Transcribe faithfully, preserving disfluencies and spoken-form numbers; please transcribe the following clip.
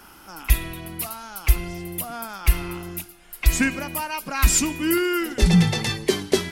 Se prepara pra subir.